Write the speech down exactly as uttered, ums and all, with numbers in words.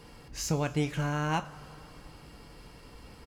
สวัสดีครับ